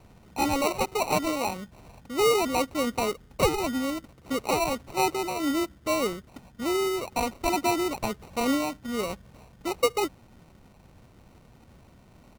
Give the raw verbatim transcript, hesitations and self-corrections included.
and a letter to everyone. We would like to invite each of you to our President Youth Day. We are celebrating our twentieth year. This is a